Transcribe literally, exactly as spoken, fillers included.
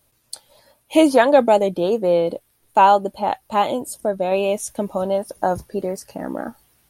His younger brother David filed the patents for various components of Peter's camera.